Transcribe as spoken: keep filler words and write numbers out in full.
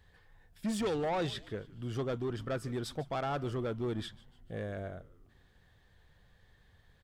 fisiológica dos jogadores brasileiros comparado aos jogadores é,